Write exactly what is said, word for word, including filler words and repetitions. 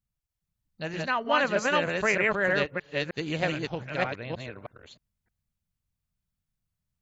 Now, there's not one of us that have prayed a prayer that you haven't hoped God would answer the person.